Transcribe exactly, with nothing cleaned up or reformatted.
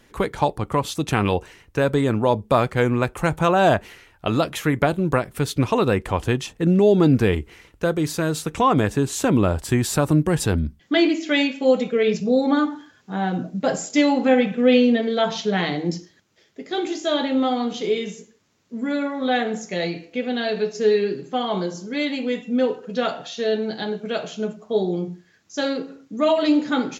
Quick hop across the channel. Debbie and Rob Buck own Le Crêpe, a luxury bed and breakfast and holiday cottage in Normandy. Debbie says the climate is similar to southern Britain. Maybe three, four degrees warmer, um, but still very green and lush land. The countryside in Marche is rural landscape given over to farmers, really with milk production and the production of corn. So rolling country